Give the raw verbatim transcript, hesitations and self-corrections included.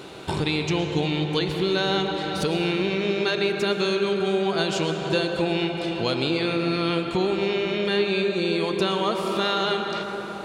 يخرجكم طفلا ثم لتبلغوا أشدكم ومنكم من يتوفى